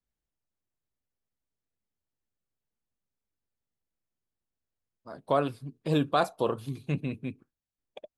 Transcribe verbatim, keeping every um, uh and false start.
¿Cuál? El Passport.